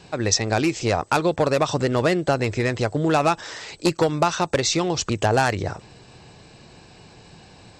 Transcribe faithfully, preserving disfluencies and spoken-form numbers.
en Galicia, algo por debajo de noventa de incidencia acumulada y con baja presión hospitalaria.